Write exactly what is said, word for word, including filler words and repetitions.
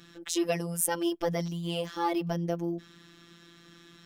ಪಕ್ಷಿಗಳು ಸಮೀಪದಲ್ಲಿಯೇ ಹಾರಿ ಬಂದವು.